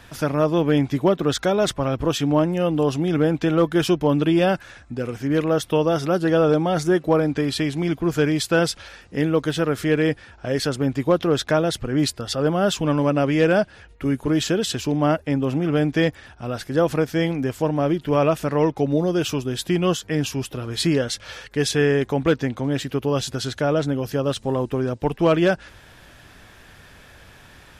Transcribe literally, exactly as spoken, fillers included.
Ha cerrado veinticuatro escalas para el próximo año dos mil veinte, lo que supondría, de recibirlas todas, la llegada de más de cuarenta y seis mil cruceristas en lo que se refiere a esas veinticuatro escalas previstas. Además, una nueva naviera, TUI Cruiser, se suma en dos mil veinte a las que ya ofrecen de forma habitual a Ferrol como uno de sus destinos en sus travesías. Que se completen con éxito todas estas escalas negociadas por la autoridad portuaria